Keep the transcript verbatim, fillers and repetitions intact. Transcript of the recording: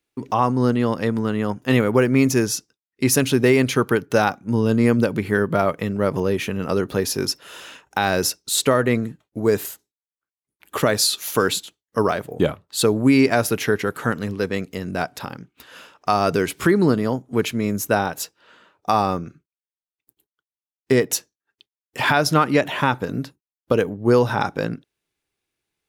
amillennial, amillennial. Anyway, what it means is essentially they interpret that millennium that we hear about in Revelation and other places as starting with Christ's first arrival. Yeah. So we as the church are currently living in that time. Uh, there's premillennial, which means that um, it has not yet happened, but it will happen.